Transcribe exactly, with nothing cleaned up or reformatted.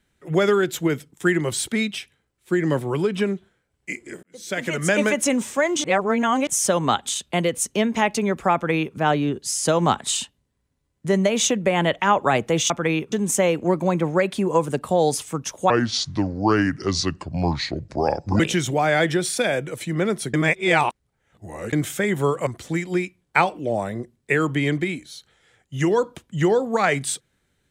whether it's with freedom of speech, freedom of religion, Second if Amendment. If it's infringing every on it so much and it's impacting your property value so much, then they should ban it outright. They shouldn't say, we're going to rake you over the coals for twice the rate as a commercial property. Which is why I just said a few minutes ago, yeah, in favor of completely outlawing Airbnbs. Your, your rights